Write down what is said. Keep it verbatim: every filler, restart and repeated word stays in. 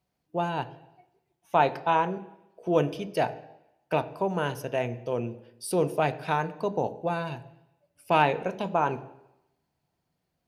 ว่าฝ่ายค้านควรที่จะกลับเข้ามาแสดงตน ส่วนฝ่ายค้านก็บอกว่าฝ่ายรัฐบาล